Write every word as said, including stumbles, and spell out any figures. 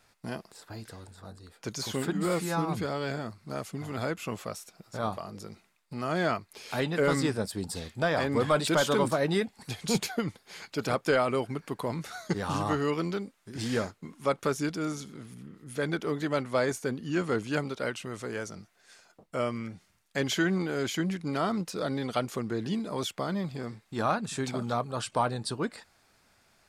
Ja. zwanzig zwanzig. Das ist schon fünf über Jahren. fünf Jahre her. Ja, fünfeinhalb ja. schon fast. Das ist ja Wahnsinn. Naja. Eines ähm, passiert in der Zwischenzeit. Naja, ein, wollen wir nicht weiter darauf eingehen? Das stimmt. Das habt ihr ja alle auch mitbekommen, ja. liebe Hörenden. Hier. Was passiert ist, wenn das irgendjemand weiß, dann ihr, weil wir haben das alles schon wieder vergessen. Ähm, einen schönen, äh, schönen guten Abend an den Rand von Berlin aus Spanien hier. Ja, einen schönen guten Abend nach Spanien zurück.